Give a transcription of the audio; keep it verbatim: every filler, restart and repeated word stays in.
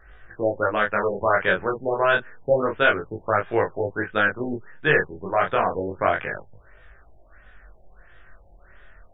Welcome to Locked On Rebels Podcast. What's more line? seven oh seven, six five four, four six nine two. This is the Locked On Rebels Podcast.